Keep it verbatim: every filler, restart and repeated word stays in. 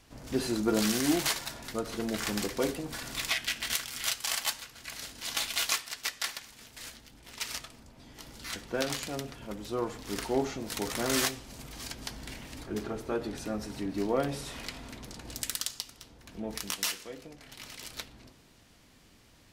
This is brand new. Let's remove from the packing. Attention, observe precaution for handling electrostatic sensitive device. Motion from the packing.